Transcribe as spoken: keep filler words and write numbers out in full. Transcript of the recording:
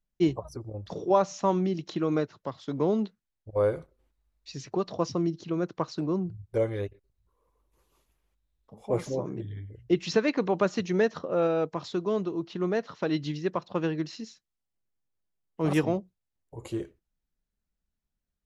par seconde. trois cent mille kilomètres par seconde. Ouais, Tu sais, c'est quoi trois cent mille kilomètres par seconde? dingue. Franchement, trois cent mille. c'est- Et tu savais que pour passer du mètre euh, par seconde au kilomètre, fallait diviser par trois virgule six ah, c'est bon. environ? Ok.